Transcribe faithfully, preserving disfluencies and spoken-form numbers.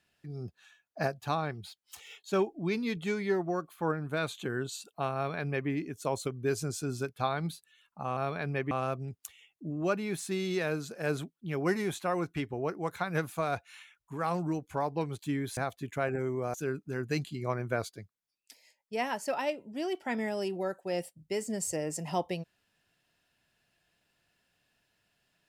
at times. So when you do your work for investors, uh, and maybe it's also businesses at times, uh, and maybe um, what do you see as as you know? Where do you start with people? What what kind of uh, ground rule problems do you have to try to uh, they're, they're thinking on investing? Yeah, so I really primarily work with businesses and helping